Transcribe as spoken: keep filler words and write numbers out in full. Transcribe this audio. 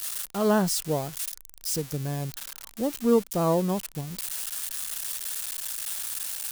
Alas, wife, said the man, what wilt thou not want?